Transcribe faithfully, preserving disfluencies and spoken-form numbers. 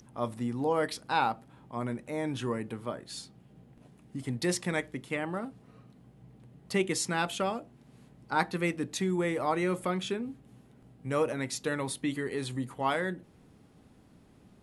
of the Lorex app on an Android device. You can disconnect the camera, take a snapshot, activate the two-way audio function. Note an external speaker is required.